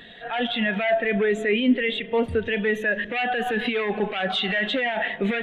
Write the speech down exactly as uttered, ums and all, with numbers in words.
Altcineva trebuie să intre și postul trebuie să poată să fie ocupat și de aceea vă